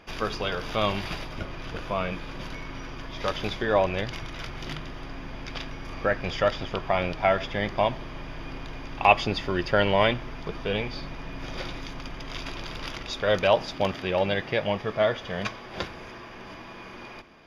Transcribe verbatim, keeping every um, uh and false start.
first layer of foam, you'll find instructions for your alternator, correct instructions for priming the power steering pump, options for return line with fittings, spare belts, one for the alternator kit, one for power steering.